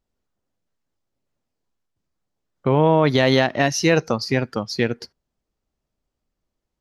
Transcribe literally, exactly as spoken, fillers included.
Oh, ya, ya, es cierto, cierto, cierto.